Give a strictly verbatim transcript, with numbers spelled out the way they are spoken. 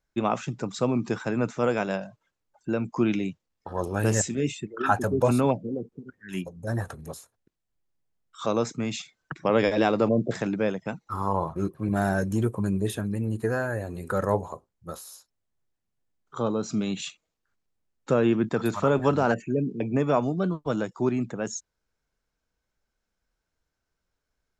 ما اعرفش انت مصمم تخلينا اتفرج على افلام كوري ليه؟ والله بس ماشي لو انت شايف ان هتتبسط. هو حلو اتفرج عليه. صدقني هتتبسط. خلاص ماشي اتفرج عليه على ضمانتك، خلي بالك ها. اه، ما دي ريكومنديشن مني كده يعني، جربها بس. خلاص ماشي. طيب انت بتتفرج اتفرجت برضه على. على افلام اجنبي عموما ولا كوري انت بس؟